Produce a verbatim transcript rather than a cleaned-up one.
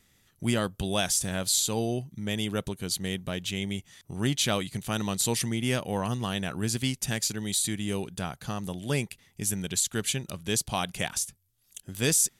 We are blessed to have so many replicas made by Jamie. Reach out. You can find them on social media or online at Rizvi Taxidermy Studio dot com. The link is in the description of this podcast. This